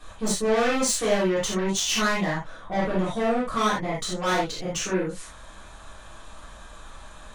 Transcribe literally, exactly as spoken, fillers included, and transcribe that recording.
His glorious failure to reach China opened a whole continent to light and truth.